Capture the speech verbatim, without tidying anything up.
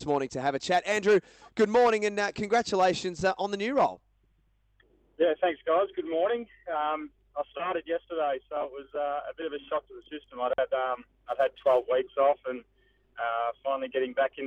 this morning to have a chat. Andrew, good morning and uh, congratulations uh, on the new role. Yeah, thanks, guys. Good morning. Um, I started yesterday, so it was uh, a bit of a shock to the system. I'd had um, I'd had twelve weeks off, and uh, finally getting back in.